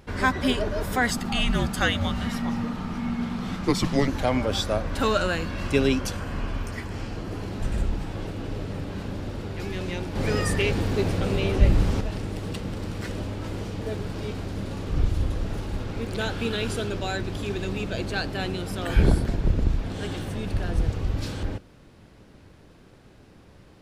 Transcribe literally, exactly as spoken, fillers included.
Happy first anal time on this one. That's a blank canvas, that. Totally. Delete. Yum yum yum. Fillet steak looks amazing. Would that be nice on the barbecue with a wee bit of Jack Daniel's sauce? Like a food gasm.